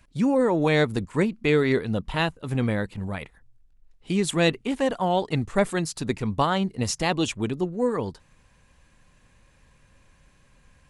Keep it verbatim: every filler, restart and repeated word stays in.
You are aware of the great barrier in the path of an American writer. He is read, if at all, in preference to the combined and established wit of the world.